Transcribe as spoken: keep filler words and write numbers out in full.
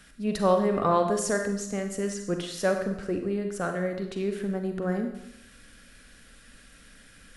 You told him all the circumstances which so completely exonerated you from any blame?